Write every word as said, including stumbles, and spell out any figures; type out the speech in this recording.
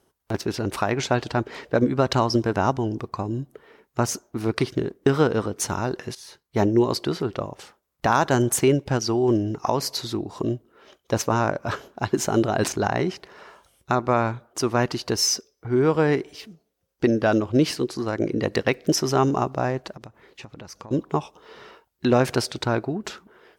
als wir es dann freigeschaltet haben. Wir haben über tausend Bewerbungen bekommen, was wirklich eine irre, irre Zahl ist. Ja, nur aus Düsseldorf. Da dann zehn Personen auszusuchen, das war alles andere als leicht. Aber soweit ich das höre, ich bin da noch nicht sozusagen in der direkten Zusammenarbeit, aber ich hoffe, das kommt noch, läuft das total gut.